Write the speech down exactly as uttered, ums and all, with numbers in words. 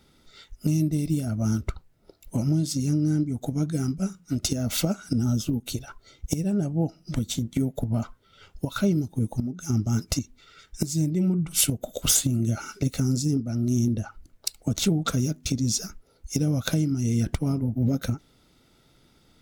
Ngenda eri abantu. Omwezi yaŋŋambye okubagamba nti afa n'azuukira era nabo bwe kijja okuba. Wakayima kwe kumugamba nti nze ndi muddusi okukusinga leka nze mba ŋŋenda. Wakiwuka yakkiriza era Wakayima ye yatwala obubaka